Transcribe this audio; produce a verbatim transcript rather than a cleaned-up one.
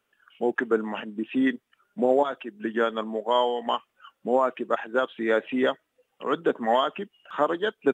موكب المهندسين، مواكب لجان المقاومة، مواكب أحزاب سياسية، عدة مواكب خرجت